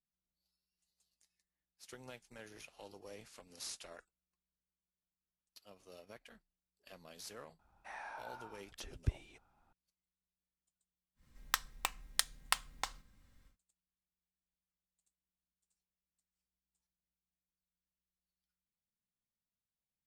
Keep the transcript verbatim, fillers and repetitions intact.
String length measures all the way from the start of the vector, M I zero, all the way to null.